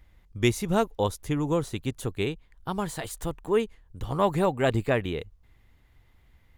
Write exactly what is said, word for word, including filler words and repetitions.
বেছিভাগ অস্থিৰোগৰ চিকিৎসকেই আমাৰ স্বাস্থ্যতকৈ ধনকহে অগ্ৰাধিকাৰ দিয়ে।